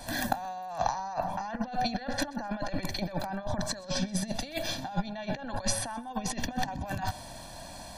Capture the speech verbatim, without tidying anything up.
არ ვაპირებთ რომ დამატებით კიდევ განვახორციელოთ ვიზიტი, ვინაიდან უკვე სამა ვიზიტმა დაგვანახა